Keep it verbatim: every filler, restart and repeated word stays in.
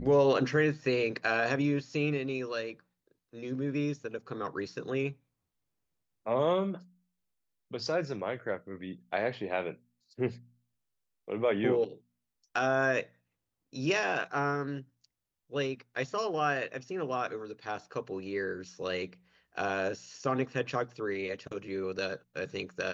Well, I'm trying to think. Uh, have you seen any like new movies that have come out recently? Um, Besides the Minecraft movie, I actually haven't. What about you? Cool. Uh, yeah. Um, like I saw a lot. I've seen a lot over the past couple years. Like uh, Sonic the Hedgehog three. I told you that I think that